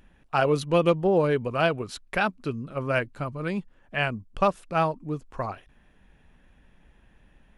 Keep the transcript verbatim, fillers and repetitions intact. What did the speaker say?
I was but a boy, but I was captain of that company, and puffed out with pride.